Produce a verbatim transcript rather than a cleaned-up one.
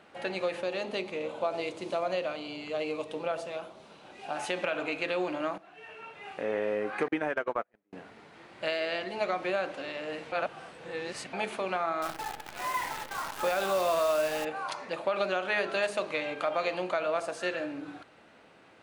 Técnico diferente que juegan de distinta manera y hay que acostumbrarse a, a siempre a lo que quiere uno, ¿no? Eh, ¿Qué opinas de la Copa Argentina? Eh, lindo campeonato. Eh, para, eh, a mí fue una fue algo de, de jugar contra River y todo eso que capaz que nunca lo vas a hacer en